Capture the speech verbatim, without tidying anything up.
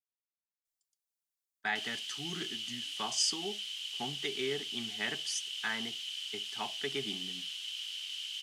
Bei der Tour du Faso konnte er im Herbst eine Etappe gewinnen.